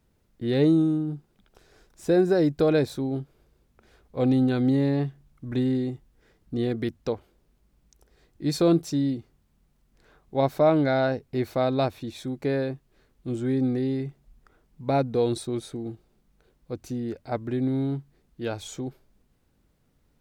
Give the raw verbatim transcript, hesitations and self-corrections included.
Iyai senze itolesu oninya mie bli nie betto isonti wafanga efalafi suke nzuine ba donsosu oti abrinu yasu